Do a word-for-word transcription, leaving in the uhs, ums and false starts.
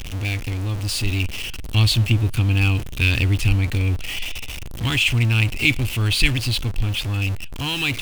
back there. Love the city. Awesome people coming out uh, every time I go. March twenty-ninth, April first, San Francisco Punchline. All my